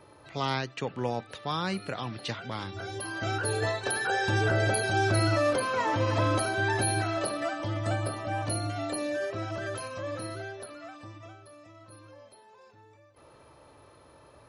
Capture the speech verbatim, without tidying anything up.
พลายจบหลอบทวายพระองค์ម្ចាស់បាន